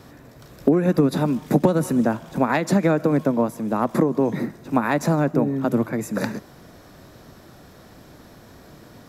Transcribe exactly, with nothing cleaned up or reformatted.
올해도 참 복 받았습니다. 정말 알차게 활동했던 것 같습니다. 앞으로도 정말 알찬 활동 네. 하도록 하겠습니다.